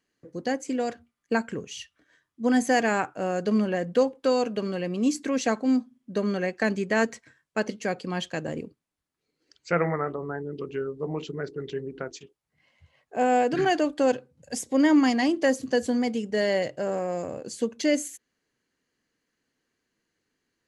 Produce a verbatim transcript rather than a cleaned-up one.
deputaților la Cluj. Bună seara, domnule doctor, domnule ministru și acum domnule candidat Patriciu Achimaș-Cadariu. Să rămână, doamna Nedoge. Vă mulțumesc pentru invitație. Domnule doctor, spuneam mai înainte, sunteți un medic de uh, succes.